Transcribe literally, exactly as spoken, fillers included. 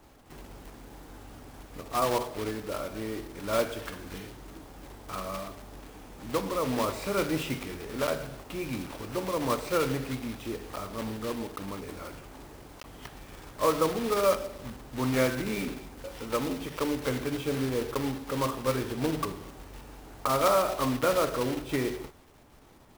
آوخ پوری دا دی علاج کم دی دومره مؤثره نشي کېدی علاج کېږي خو دومره مؤثره نه کېږي چې هغه موږ مکمل علاج او زمونږ بنیادي زمونږ چې کوم کنټنشن دی کوم کومه خبره چې موږ کوو هغه همدغه کوو چې